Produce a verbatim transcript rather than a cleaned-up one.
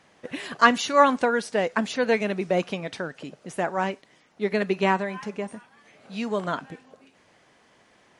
I'm sure on Thursday, I'm sure they're going to be baking a turkey. Is that right? You're going to be gathering together? You will not be.